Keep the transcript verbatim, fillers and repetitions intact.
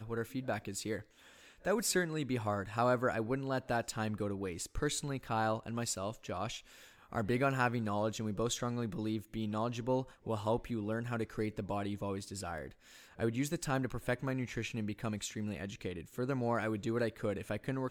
what our feedback is here. That would certainly be hard. However, I wouldn't let that time go to waste. Personally, Kyle and myself, Josh, are big on having knowledge, and we both strongly believe being knowledgeable will help you learn how to create the body you've always desired. I would use the time to perfect my nutrition and become extremely educated. Furthermore, I would do what I could. If I couldn't work